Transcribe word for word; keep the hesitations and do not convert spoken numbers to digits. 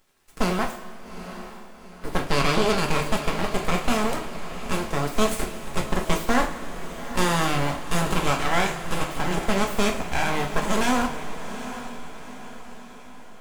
tenemos propiedad de liderazgo, que es lo que está creando. Entonces el profesor eh, entregaba el examen con hacer al coordinador